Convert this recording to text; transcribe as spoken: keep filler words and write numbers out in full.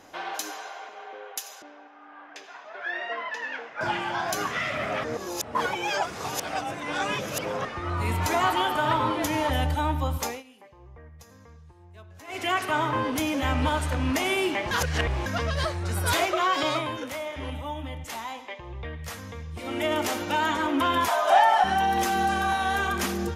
These presents don't really come for free. Your paycheck don't mean that much to me. Just take my hand and hold me tight. You'll never buy my